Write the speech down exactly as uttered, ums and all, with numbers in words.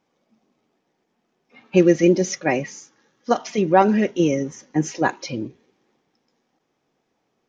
He was in disgrace. Flopsy wrung her ears and slapped him.